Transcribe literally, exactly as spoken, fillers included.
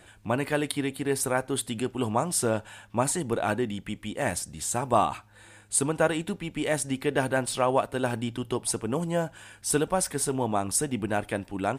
manakala kira-kira seratus tiga puluh mangsa masih berada di P P S di Sabah. Sementara itu, P P S di Kedah dan Sarawak telah ditutup sepenuhnya selepas kesemua mangsa dibenarkan pulang